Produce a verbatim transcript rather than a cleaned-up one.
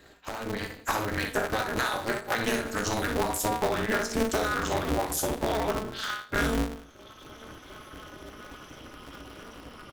How we make, how we make that better now? I get it, there's only one football, you guys get that, there's only one football, and, and